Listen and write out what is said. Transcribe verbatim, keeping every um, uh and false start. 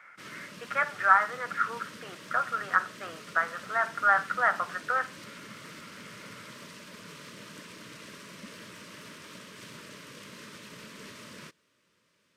He kept driving at full speed, totally unfazed by the flap, flap, flap of the bird.